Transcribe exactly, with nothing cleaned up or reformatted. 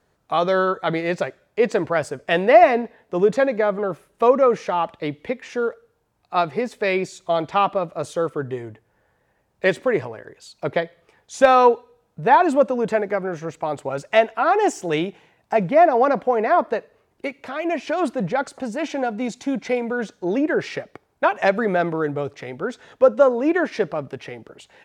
other, I mean, it's like, it's impressive. And then the lieutenant governor photoshopped a picture of his face on top of a surfer dude. It's pretty hilarious, okay? So that is what the lieutenant governor's response was. And honestly, again, I want to point out that it kind of shows the juxtaposition of these two chambers' leadership. Not every member in both chambers, but the leadership of the chambers.